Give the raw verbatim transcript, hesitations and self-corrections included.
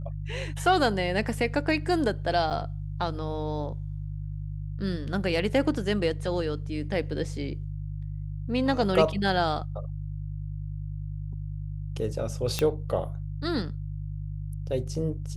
そうだね。なんかせっかく行くんだったら、あのーうん、なんかやりたいこと全部やっちゃおうよっていうタイプだし、みんなが乗り気わかっなら、た。OK、じゃあそうしよっか。うん、じゃあいちにち